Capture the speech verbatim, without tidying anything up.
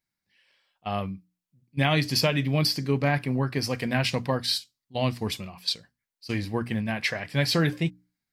Um, now he's decided he wants to go back and work as like a national parks law enforcement officer. So he's working in that track. And I started thinking,